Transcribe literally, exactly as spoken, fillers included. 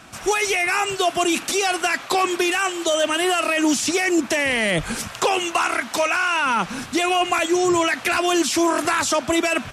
Fue llegando por izquierda, combinando de manera reluciente con Barcolá. Llegó Mayulu, le clavó el zurdazo, primer